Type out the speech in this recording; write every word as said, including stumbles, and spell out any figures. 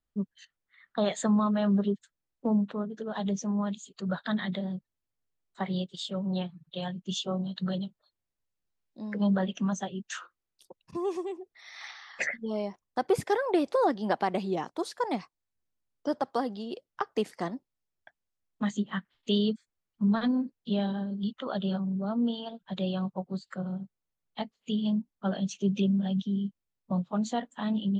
Mhm. Kayak semua member itu kumpul gitu loh, ada semua di situ, bahkan ada variety show-nya, reality show-nya itu banyak. Pengen Mmm. balik ke masa itu. Iya ya, tapi sekarang dia itu lagi nggak pada hiatus kan ya? Tetap lagi aktif kan? Masih aktif, cuman ya gitu, ada yang wamil, ada yang fokus ke acting. Kalau N C T Dream lagi mau konser kan, ini